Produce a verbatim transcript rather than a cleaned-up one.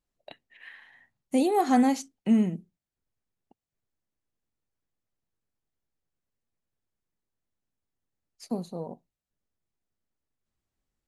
で今話し、うん。そうそう。